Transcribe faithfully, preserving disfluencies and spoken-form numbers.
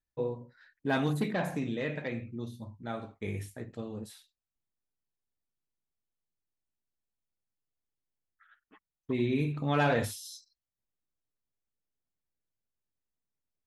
La música sin letra incluso, la orquesta y todo eso. Sí, ¿cómo la ves?